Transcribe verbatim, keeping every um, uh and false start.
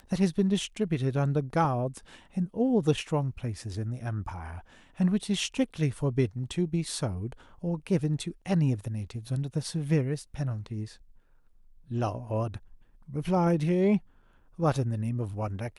that has been distributed under guards in all the strong places in the empire, and which is strictly forbidden to be sold or given to any of the natives under the severest penalties." "Lord," replied he, "what in the name of wonder